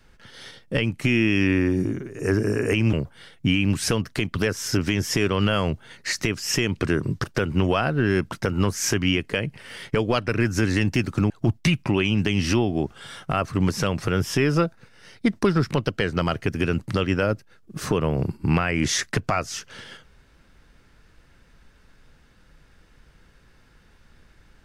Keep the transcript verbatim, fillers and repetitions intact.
em que a emoção e a emoção de quem pudesse vencer ou não esteve sempre, portanto, no ar, portanto não se sabia quem. É o guarda-redes argentino que no, o título ainda em jogo à formação francesa. E depois nos pontapés na marca de grande penalidade foram mais capazes.